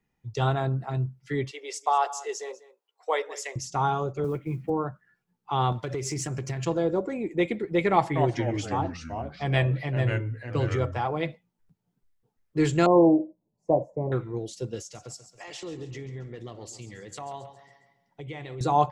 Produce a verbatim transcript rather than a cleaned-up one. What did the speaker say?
done on, on for your T V spots isn't quite in the same style that they're looking for. Um, but they see some potential there. They'll bring you, they could, they could offer you a junior spot and then, and then, and then and build then, you up that way. There's no set standard rules to this stuff, especially the junior, mid-level, senior. It's all, again, it was all